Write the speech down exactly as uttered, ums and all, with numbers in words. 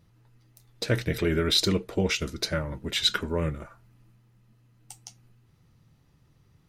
Technically there is still a portion of the town which is Corona.